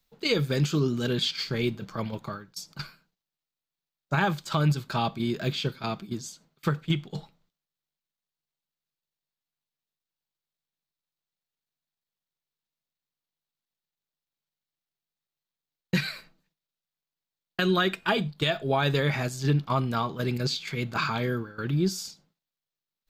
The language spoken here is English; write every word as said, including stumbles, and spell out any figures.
They eventually let us trade the promo cards. I have tons of copy, extra copies for people. And like, I get why they're hesitant on not letting us trade the higher rarities.